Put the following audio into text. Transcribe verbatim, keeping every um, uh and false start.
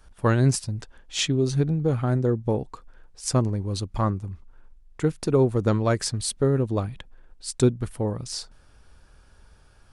For an instant she was hidden behind their bulk, suddenly was upon them, drifted over them like some spirit of light, stood before us.